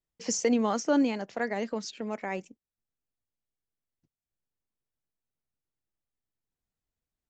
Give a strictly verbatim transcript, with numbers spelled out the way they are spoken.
في السينما اصلا، يعني اتفرج عليه خمستاشر مرة عادي.